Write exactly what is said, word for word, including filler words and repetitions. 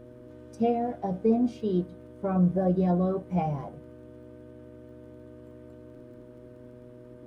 Tear a thin sheet from the yellow pad.